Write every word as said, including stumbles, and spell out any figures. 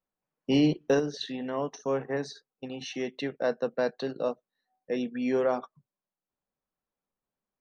He is renowned for his initiative at the Battle of Albuera.